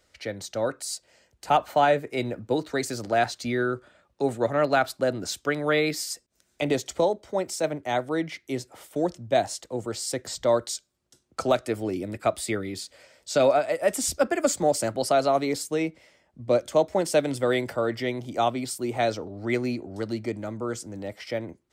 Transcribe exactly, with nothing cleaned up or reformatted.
gen starts. Top five in both races last year, over one hundred laps led in the spring race, and his twelve point seven average is fourth best over six starts collectively in the Cup Series. So uh, it's a, a bit of a small sample size, obviously, but twelve point seven is very encouraging. He obviously has really, really good numbers in the next gen